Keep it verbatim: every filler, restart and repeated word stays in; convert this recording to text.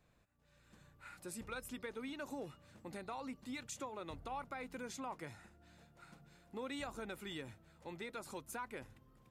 Da sind plötzlich Beduinen gekommen und haben alle Tiere gestohlen und die Arbeiter erschlagen. Nur ich konnte fliehen, um dir das zu sagen.